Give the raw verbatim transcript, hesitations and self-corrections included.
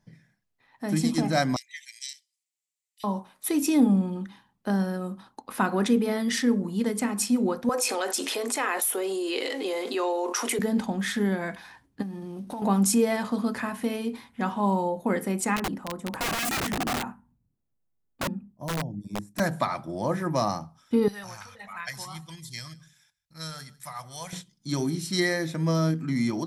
呃，最现在近在忙哦，最近呃，法国这边是五一的假期，我多请了几天假，所以也有出去跟同事嗯逛逛街、喝喝咖啡，然后或者在家里头就看看书什么的。嗯，哦，你在法国是吧？对对对，我住啊，在法法兰西国。风情。呃，法国是有一些什么旅游